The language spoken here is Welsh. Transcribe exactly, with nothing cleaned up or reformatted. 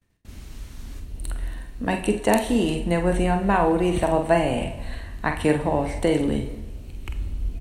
Mae gyda hi newyddion mawr iddo fe ac i'r holl deulu.